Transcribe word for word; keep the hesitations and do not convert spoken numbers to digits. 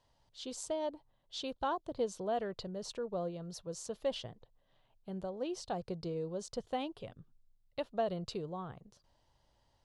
She said she thought that his letter to Mister Williams was sufficient, and the least I could do was to thank him, if but in two lines.